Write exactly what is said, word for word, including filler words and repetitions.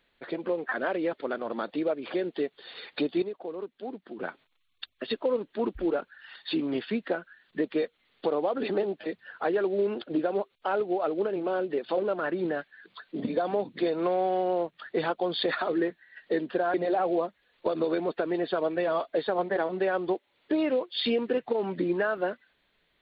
Por ejemplo, en Canarias, por la normativa vigente, que tiene color púrpura. Ese color púrpura significa de que probablemente hay algún, digamos, algo, algún animal de fauna marina, digamos, que no es aconsejable entrar en el agua cuando vemos también esa bandera, esa bandera ondeando, pero siempre combinada